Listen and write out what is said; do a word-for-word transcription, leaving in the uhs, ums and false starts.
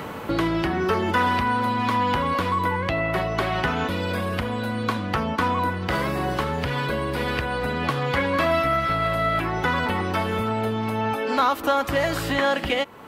ናፍታቴ ሲያርኬ